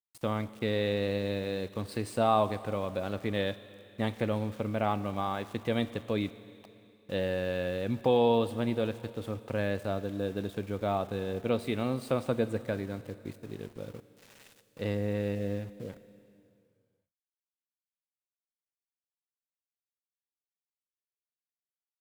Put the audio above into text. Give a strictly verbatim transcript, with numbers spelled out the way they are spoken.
Sto anche con Seisao che però vabbè alla fine neanche lo confermeranno, ma effettivamente poi eh, è un po' svanito l'effetto sorpresa delle, delle sue giocate, però sì, non sono stati azzeccati tanti acquisti, a dire il vero. E...